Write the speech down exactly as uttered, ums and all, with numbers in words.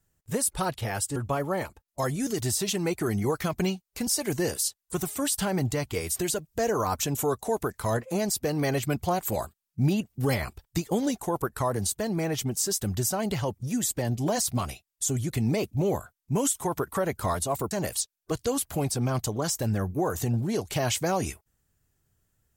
This podcast is by Ramp. Are you the decision maker in your company? Consider this. For the first time in decades, there's a better option for a corporate card and spend management platform. Meet Ramp, the only corporate card and spend management system designed to help you spend less money so you can make more. Most corporate credit cards offer incentives, but those points amount to less than their worth in real cash value.